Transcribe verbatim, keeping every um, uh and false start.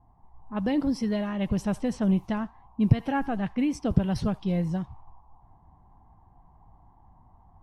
A ben considerare questa stessa unità impetrata da Cristo per la sua Chiesa.